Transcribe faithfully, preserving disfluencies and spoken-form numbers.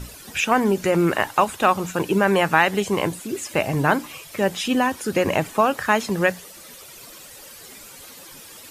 schon mit dem Auftauchen von immer mehr weiblichen M Cs verändern, gehört Sheila zu den erfolgreichen Rap